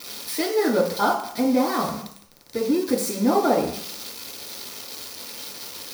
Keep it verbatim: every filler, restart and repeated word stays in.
Fiddler looked up and down, but he could see nobody.